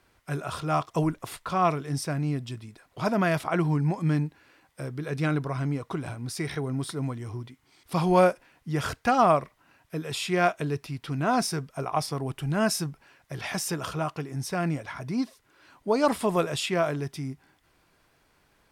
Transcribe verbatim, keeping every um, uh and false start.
الأخلاق أو الأفكار الإنسانية الجديدة. وهذا ما يفعله المؤمن بالأديان الإبراهيمية كلها، المسيحي والمسلم واليهودي. فهو يختار الأشياء التي تناسب العصر وتناسب الحس الأخلاقي الإنساني الحديث، ويرفض الأشياء التي